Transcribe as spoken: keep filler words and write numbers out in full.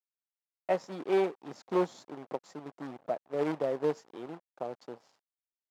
S E A is close in proximity but very diverse in cultures